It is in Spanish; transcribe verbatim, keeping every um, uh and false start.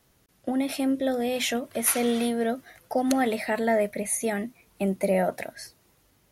Un ejemplo de ello es el libro "Cómo alejar la depresión", entre otros.